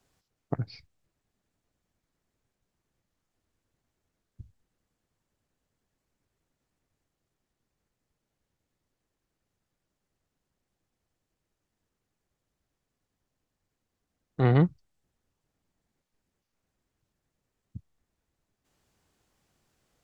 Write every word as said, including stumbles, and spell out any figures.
ماشي. مهم.